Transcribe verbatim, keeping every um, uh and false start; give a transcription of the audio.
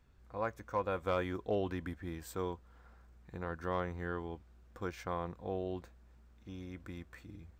I like to call that value old E B P. So in our drawing here, we'll push on old E B P.